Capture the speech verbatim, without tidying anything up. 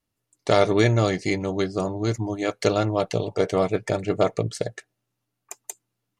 Darwin oedd un o wyddonwyr mwyaf dylanwadol y bedwaredd ganrif ar bymtheg.